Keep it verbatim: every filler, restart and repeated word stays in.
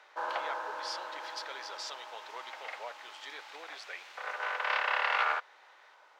Que a Comissão de Fiscalização e Controle convoque os diretores da empresa.